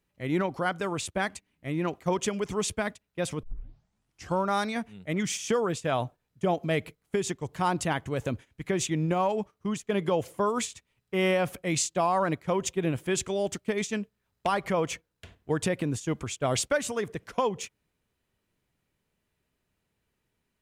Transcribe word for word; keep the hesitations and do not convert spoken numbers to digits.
and you don't grab their respect and you don't coach them with respect, guess what? Turn on you, mm. and you sure as hell don't make physical contact with them because you know who's going to go first if a star and a coach get in a physical altercation. Bye, coach. We're taking the superstar, especially if the coach